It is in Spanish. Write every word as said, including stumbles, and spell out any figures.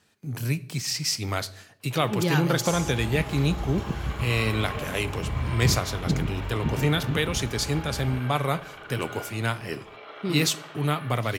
riquísimas. Y claro, pues ya tiene ves. un restaurante de yakiniku en la que hay pues mesas en las que tú te lo cocinas, pero si te sientas en barra, te lo cocina él. Mm. Y es una barbaridad.